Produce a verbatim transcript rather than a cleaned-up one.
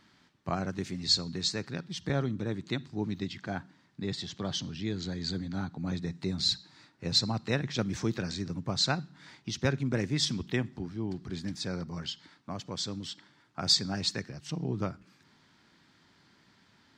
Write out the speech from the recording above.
para a definição desse decreto. Espero, em breve tempo, vou me dedicar, nesses próximos dias, a examinar com mais detença essa matéria, que já me foi trazida no passado. Espero que, em brevíssimo tempo, viu, presidente César Borges, nós possamos assinar esse decreto. Só vou dar